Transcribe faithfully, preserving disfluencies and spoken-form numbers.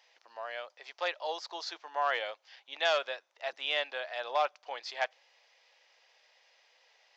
Super Mario. If you played old school Super Mario, you know that at the end, uh, at a lot of points, you had